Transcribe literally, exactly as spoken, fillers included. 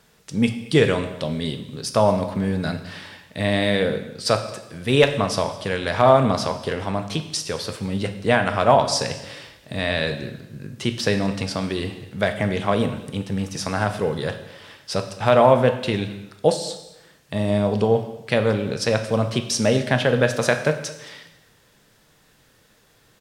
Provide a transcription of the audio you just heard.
mycket runt om i stan och kommunen. Eh, så att vet man saker eller hör man saker eller har man tips till oss så får man jättegärna höra av sig. Eh, tips är någonting som vi verkligen vill ha in, inte minst i sådana här frågor. Så att hör av er till oss eh, och då kan jag väl säga att våran tipsmail kanske är det bästa sättet.